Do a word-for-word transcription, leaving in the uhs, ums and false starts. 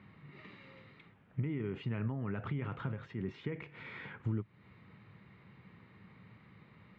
Mais euh, finalement, la prière a traversé les siècles. Vous le